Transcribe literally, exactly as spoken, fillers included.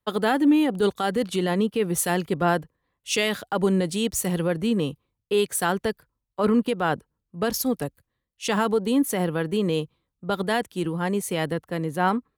Baghdad में अब्दुल क़ादिर जिलानी के विसाल के बाद शेख अबुन्नजीब सहरवर्दी ने एक साल तक और उनके बाद बरसों तक, शहाबुद्दीन सहरवर्दी ने बगदाद की रूहानी सियादत का निज़ाम